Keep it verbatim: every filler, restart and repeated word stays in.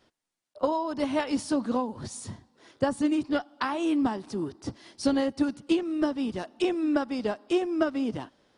Oh, der Herr ist so groß, dass er nicht nur einmal tut, sondern er tut immer wieder, immer wieder, immer wieder.